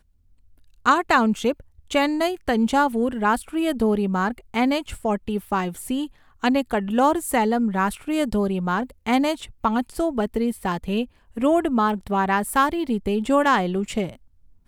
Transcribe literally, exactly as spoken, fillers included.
આ ટાઉનશીપ ચેન્નઈ તંજાવુર રાષ્ટ્રીય ધોરીમાર્ગ એનએચ ફોર્ટી ફાઇવ સી અને કડ્ડલોર સેલમ રાષ્ટ્રીય ધોરીમાર્ગ એનએચ પાંચસો બત્રીસ સાથે રોડ માર્ગ દ્વારા સારી રીતે જોડાયેલું છે.